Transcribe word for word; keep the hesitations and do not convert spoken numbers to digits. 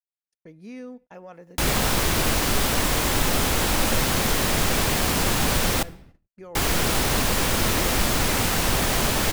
For you, I wanted to your